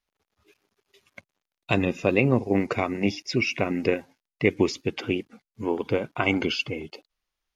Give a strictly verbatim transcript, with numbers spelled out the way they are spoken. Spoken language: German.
Eine Verlängerung kam nicht zustande, der Busbetrieb wurde eingestellt.